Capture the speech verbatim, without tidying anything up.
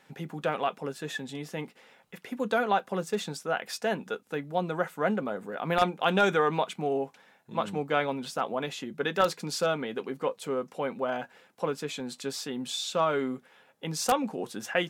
and people don't like politicians, and you think, if people don't like politicians to that extent that they won the referendum over it, I mean, I'm, I know there are much more much mm. more going on than just that one issue, but it does concern me that we've got to a point where politicians just seem so, in some quarters, hated